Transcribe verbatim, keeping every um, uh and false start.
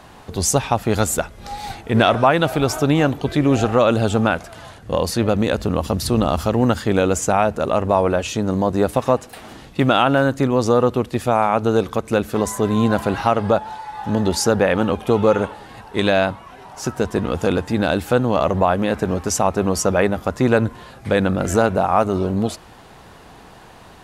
الصحة في غزة إن أربعين فلسطينيا قتلوا جراء الهجمات، وأصيب مئة وخمسين آخرون خلال الساعات الأربع والعشرين الماضية فقط، فيما أعلنت الوزارة ارتفاع عدد القتلى الفلسطينيين في الحرب منذ السابع من أكتوبر إلى ستة وثلاثين ألفا وأربعمئة وتسعة وسبعين قتيلا، بينما زاد عدد المصابين